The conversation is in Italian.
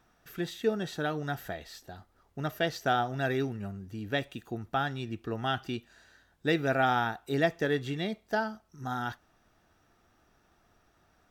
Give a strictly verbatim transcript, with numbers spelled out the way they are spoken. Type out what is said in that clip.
Flessione sarà una festa, una festa, una reunion di vecchi compagni diplomati. Lei verrà eletta reginetta, ma